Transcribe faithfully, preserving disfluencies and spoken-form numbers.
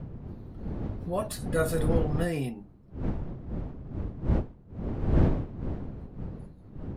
What does it all mean?